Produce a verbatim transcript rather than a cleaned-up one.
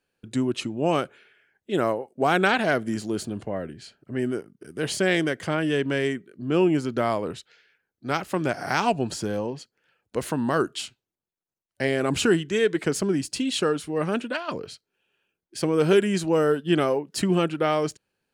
do what you want, you know, why not have these listening parties? I mean, they're saying that Kanye made millions of dollars, not from the album sales, but from merch. And I'm sure he did, because some of these T-shirts were one hundred dollars. Some of the hoodies were, you know, two hundred dollars.